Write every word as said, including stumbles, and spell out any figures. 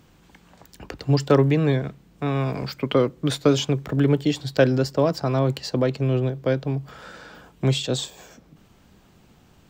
Потому что рубины э, что-то достаточно проблематично стали доставаться, а навыки собаки нужны. Поэтому мы сейчас